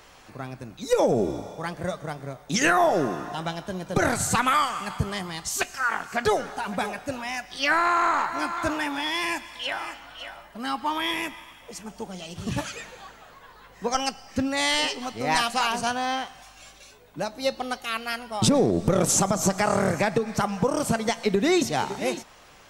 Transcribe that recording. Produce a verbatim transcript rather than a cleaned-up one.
Kurang ngeten. Yo. Kurang gerak, kurang gerak. Yo. Tambah ngeten ngeten. Bersama ngeten nih Met. Sekar Gadung. Tambah ngeten Met. Yo. Ngeten nih Met. Yo. Yo. Kenapa Met? Wis metu kayak iki. Bukan ngeden nih. Metu nyapa ke sana. Lah piye penekanan kok. Yo bersama Sekar Gadung campur sarinya Indonesia. Eh.